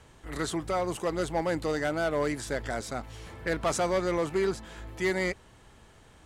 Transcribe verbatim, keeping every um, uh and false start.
resultados cuando es momento de ganar o irse a casa. El pasador de los Bills tiene